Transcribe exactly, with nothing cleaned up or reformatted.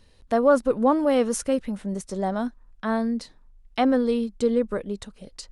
There was but one way of escaping from this dilemma, and Emily deliberately took it.